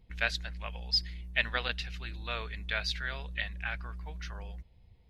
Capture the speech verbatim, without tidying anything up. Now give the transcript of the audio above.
investment levels and relatively low industrial and agricultural